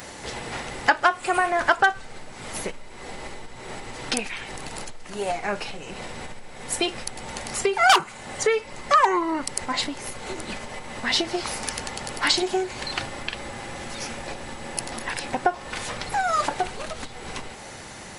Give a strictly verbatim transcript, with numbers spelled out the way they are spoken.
Up, up, come on now, up, up. Sit. Good. Yeah, okay. Speak. Speak. Oh. Speak. Oh. Wash your face. Wash your face. Wash it again. Okay, up, up.